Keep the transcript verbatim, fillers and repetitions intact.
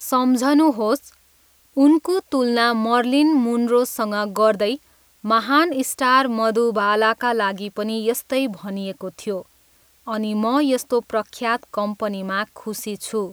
सम्झनुहोस्, उनको तुलना मर्लिन मुनरोसँग गर्दै महान स्टार मधुबालाका लागि पनि यस्तै भनिएको थियो अनि म यस्तो प्रख्यात कम्पनीमा खुसी छु।